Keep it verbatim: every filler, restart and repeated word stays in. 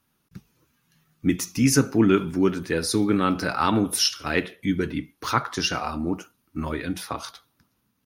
Mit dieser Bulle wurde der sogenannte Armutsstreit über die „praktische Armut“ neu entfacht.